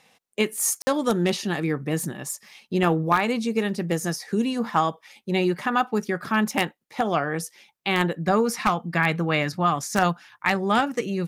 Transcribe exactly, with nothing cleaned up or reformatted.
it's still the mission of your business. You know, why did you get into business? Who do you help? You know, you come up with your content pillars, and those help guide the way as well. So I love that you've